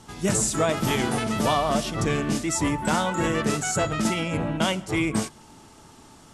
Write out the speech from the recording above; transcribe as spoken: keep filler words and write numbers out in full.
Yes, right here in Washington, D C, founded in seventeen ninety.